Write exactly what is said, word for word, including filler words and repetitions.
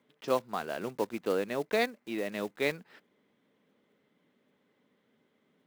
Chosmalal, un poquito de Neuquén y de Neuquén